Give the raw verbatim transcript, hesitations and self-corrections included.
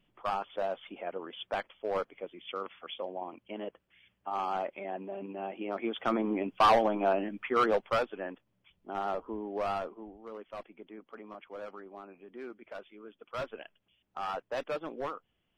process. He had a respect for it because he served for so long in it. Uh, and then, uh, you know, he was coming and following an imperial president uh, who uh, who really felt he could do pretty much whatever he wanted to do because he was the president. Uh, that doesn't work.